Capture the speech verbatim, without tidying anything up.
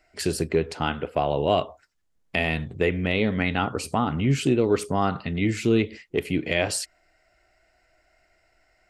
is a good time to follow up. And they may or may not respond. Usually they'll respond. And usually if you ask